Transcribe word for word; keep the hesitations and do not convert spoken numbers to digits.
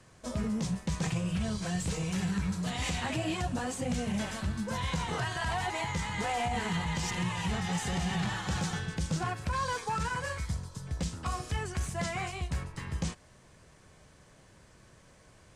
I can't help myself. I can't help myself. Well, I love it. Well, I just can't help myself. Like falling water on desert sand.